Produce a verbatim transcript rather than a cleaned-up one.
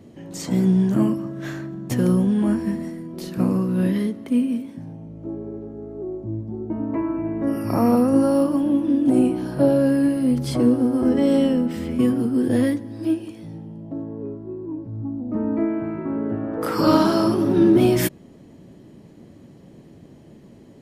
To know too much already. I'll only hurt you if you let me. Call me.